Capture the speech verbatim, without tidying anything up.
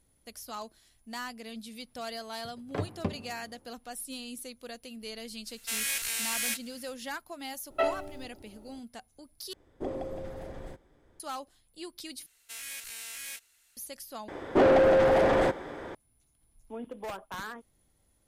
sexual na Grande Vitória. Laila, muito obrigada pela paciência e por atender a gente aqui na Band News. Eu já começo com a primeira pergunta. O que é sexual e o que o sexual? Muito boa tarde.